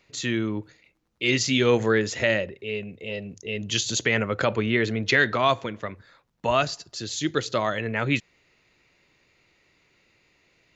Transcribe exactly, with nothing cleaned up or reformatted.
to is he over his head in in in just a span of a couple years? I mean, Jared Goff went from bust to superstar, and now he's